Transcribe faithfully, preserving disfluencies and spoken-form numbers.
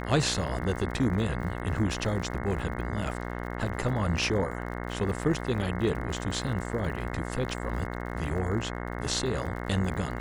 I saw that the two men, in whose charge the boat had been left, had come on shore, so the first thing I did was to send Friday to fetch from it the oars, the sail, and the gun.